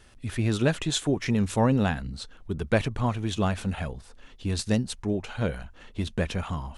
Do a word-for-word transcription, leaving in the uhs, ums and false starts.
If he has left his fortune in foreign lands, with the better part of his life and health, he has thence brought her, his better half.